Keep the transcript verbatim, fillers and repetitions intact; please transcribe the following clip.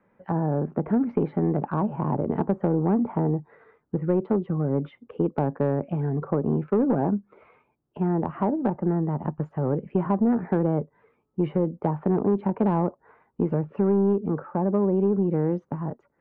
of the conversation that I had in episode one ten with Rachel George, Kate Barker, and Courtney Ferrua. And I highly recommend that episode. If you have not heard it, you should definitely check it out. These are three incredible lady leaders that